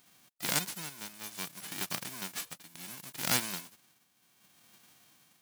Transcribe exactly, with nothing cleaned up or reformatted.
Die einzelnen Länder sollten für ihre eigenen Strategien und die eigenen